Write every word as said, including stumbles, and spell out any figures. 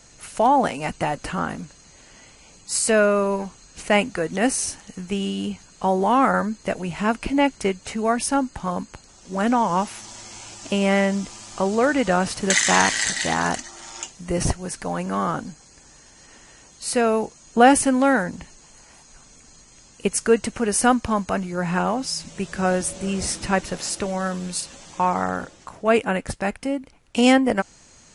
falling at that time. So thank goodness the alarm that we have connected to our sump pump went off and alerted us to the fact that this was going on. So, lesson learned. It's good to put a sump pump under your house because these types of storms are quite unexpected, and an